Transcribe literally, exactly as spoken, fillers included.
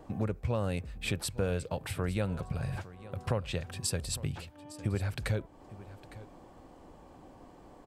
would apply should Spurs opt for a younger player, a project, so to speak, who would have to cope